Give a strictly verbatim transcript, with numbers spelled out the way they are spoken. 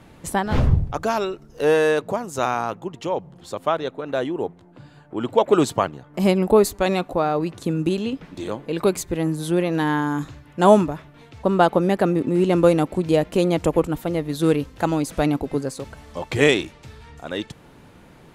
sana. Agal, eh, kwanza good job. Safari ya kwenda Europe. Ulikuwa kule Hispania? Eh, nilikuwa Hispania kwa wiki mbili. Ndio. Ilikuwa experience nzuri na naomba kwamba kwa miaka miwili ambayo inakuja Kenya tutakuwa tunafanya vizuri kama Hispania kukuza soka. Okay. Anaitwa